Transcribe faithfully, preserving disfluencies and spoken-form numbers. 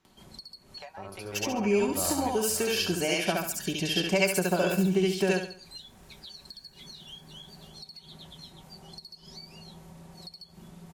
Studiums humoristisch-gesellschaftskritische Texte veröffentlichte.